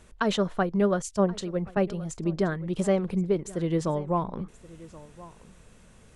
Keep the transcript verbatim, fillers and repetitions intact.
I shall fight no less staunchly when fighting has to be done, because I am convinced that it is all wrong.